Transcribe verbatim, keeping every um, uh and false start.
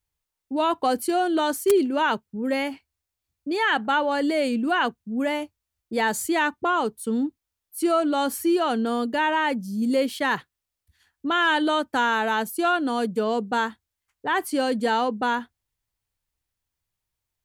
Wọ ọkọ̀ tí ó ń lọ sí ìlú Àkúrẹ́. Ní àbáwọlé ìlú Àkúrẹ́, yà sí apá ọ̀tún tí ó lọ sí ọ̀nà gáráàjì Iléṣà. Máa lọ tààrà sí ọ̀nà ọjà ọba. Láti ọjà ọba,